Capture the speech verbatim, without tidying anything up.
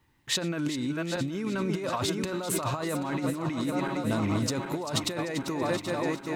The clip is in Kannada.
ನಲ್ಲಿ ನೀವು ನಮ್ಗೆ ಅಷ್ಟೆಲ್ಲ ಸಹಾಯ ಮಾಡಿ ನೋಡಿ ನಮ್ಗೆ ನಿಜಕ್ಕೂ ಆಶ್ಚರ್ಯ ಆಯ್ತು.